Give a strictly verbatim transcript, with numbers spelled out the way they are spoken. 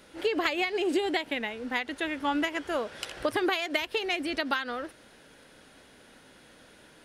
কি ভাইয়া নিজেও দেখে নাই, ভাইয়াটা চোখে কম দেখে তো, প্রথম ভাইয়া দেখেই নাই যে এটা বানর।